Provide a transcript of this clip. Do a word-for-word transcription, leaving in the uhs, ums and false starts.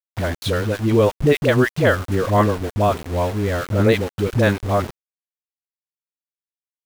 kind sir, that you will take every care of your honorable body while we are unable to attend on